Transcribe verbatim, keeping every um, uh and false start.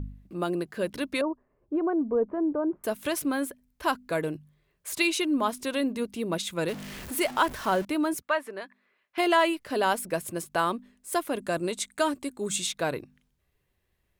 منٛگنہٕ خٲطرٕ پیوٚو یمن بٲژن دۄن سفرس منٛز تھکھ کڑُن۔ سٹیشن ماسترن دیُت یہِ مشورٕ زِ اتھ حالتہِ منٛز پزِ نہٕ ہیلایہ خلاس گژھنس تام سفر کرنٕچ کانٛہہ تہِ کوٗشش کرٕنۍ۔